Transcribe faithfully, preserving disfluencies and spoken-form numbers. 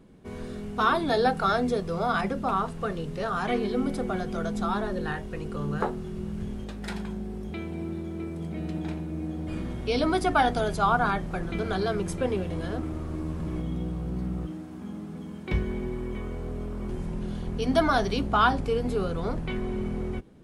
பால் நல்லா காஞ்சதும் அடுப்பு ஆஃப் பண்ணிட்டு அரை எலுமிச்சை பழத்தோட சாறு அதில் ஆட் பண்ணிக்கோங்க. எலுமிச்சை பழத்தோட சாறு ஆட் பண்ணதும் நல்லா மிக்ஸ் பண்ணி விடுங்க. இந்த மாதிரி பால் திரிஞ்சு வரும்.